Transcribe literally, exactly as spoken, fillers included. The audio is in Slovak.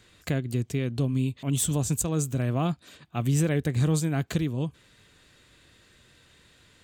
kde tie domy, oni sú vlastne celé z dreva a vyzerajú tak hrozne nakrivo.